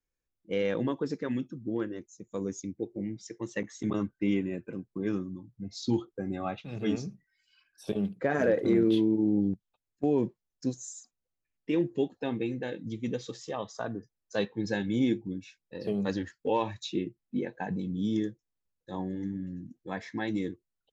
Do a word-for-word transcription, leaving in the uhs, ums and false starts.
É uma coisa que é muito boa, né, que você falou assim, pô, como você consegue se manter, né, tranquilo, não, não surta, né, eu acho que foi isso. Uhum. Sim, Cara, exatamente. eu, pô, tu s- ter um pouco também da, de vida social, sabe? Sair com os amigos, é, Sim. fazer um esporte, ir à academia, então, eu acho maneiro.